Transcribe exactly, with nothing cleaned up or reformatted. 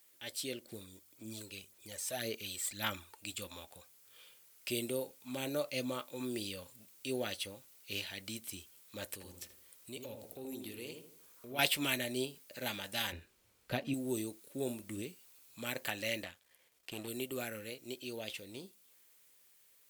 achiel kuom nyinge Nyasaye e Islam gi jomoko, kendo mano ema omiyo iwacho e hadithi mathoth ni ok owinjore wach mana ni Ramadhan ka iwuoyo kuom dwe mar kalenda, kendo ni dwarore ni iwacho ni